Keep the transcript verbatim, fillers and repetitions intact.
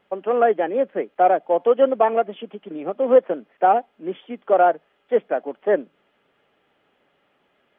মন্ত্রণালয় জানিয়েছে তারা কতজন বাংলাদেশি থেকে নিহত হয়েছেন তা নিশ্চিত করার চেষ্টা করছেন।